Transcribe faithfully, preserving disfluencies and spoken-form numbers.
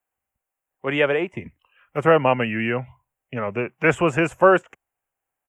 What do you have at eighteen? That's right, Mama Yu Yu. You know, th- this was his first